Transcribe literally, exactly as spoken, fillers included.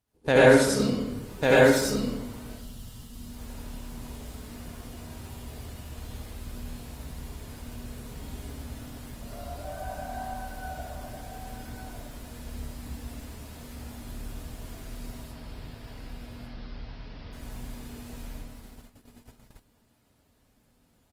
person, person.